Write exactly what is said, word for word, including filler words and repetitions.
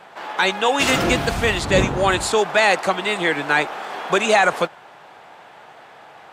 I know he didn't get the finish that he wanted so bad coming in here tonight, but he had a